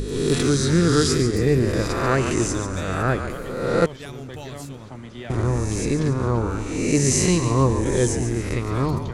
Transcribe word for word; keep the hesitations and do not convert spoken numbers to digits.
It was university in the hike is on the hike. No, in the road, in the same road as the thing road.